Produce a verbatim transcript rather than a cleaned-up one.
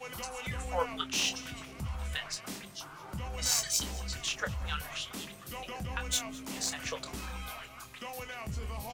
Or extreme defensive feature. This system was strictly understood to be absolutely essential to